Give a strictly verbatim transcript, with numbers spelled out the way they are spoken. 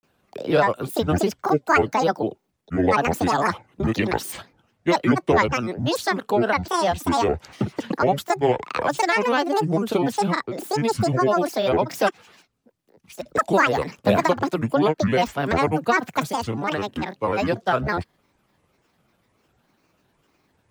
Ja siinä on siis koko ajan joku aina siellä mykimässä. Ja juttu on, että missä on koiran seassa ja onko tämä, onko se näin laitinen mun suussa sinistin valuussa ja onko se koko ajan. Tätä tapahtunut kun loppileffa ja mä joudun katkaiseen sun monen kertaan, jotta on